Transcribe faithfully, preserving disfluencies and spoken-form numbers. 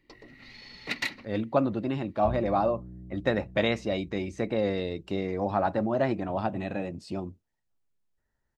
Él, cuando tú tienes el caos elevado, él te desprecia y te dice que, que ojalá te mueras y que no vas a tener redención.